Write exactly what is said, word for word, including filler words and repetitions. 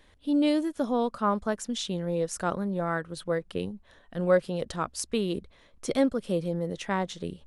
He knew that the whole complex machinery of Scotland Yard was working, and working at top speed, to implicate him in the tragedy.